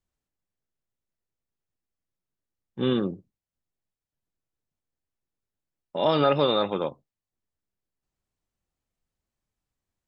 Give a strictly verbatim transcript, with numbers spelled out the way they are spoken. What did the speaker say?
うん。ああ、なるほど、なるほど。